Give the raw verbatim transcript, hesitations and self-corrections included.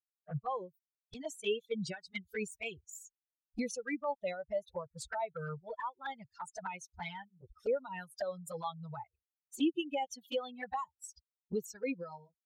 or both, in a safe and judgment-free space. Your cerebral therapist or prescriber will outline a customized plan with clear milestones along the way, so you can get to feeling your best. With Cerebral,